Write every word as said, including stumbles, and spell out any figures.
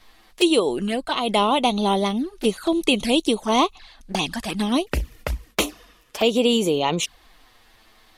Ví dụ nếu có ai đó đang lo lắng vì không tìm thấy chìa khóa, bạn có thể nói: Take it easy, I'm